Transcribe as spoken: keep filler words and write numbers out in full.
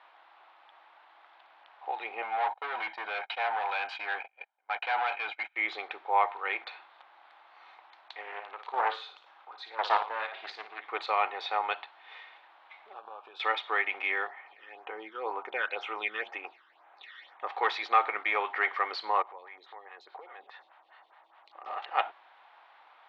Holding him more clearly to the camera lens here. My camera is refusing to cooperate. And of course, once he has on that, he simply puts on his helmet above his respirating gear. And there you go, look at that, that's really nifty. Of course, he's not going to be able to drink from his mug while he's wearing his equipment. Uh, not